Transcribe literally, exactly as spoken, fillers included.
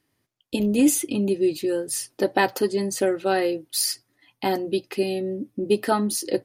In these individuals, the pathogen survives and became, becomes a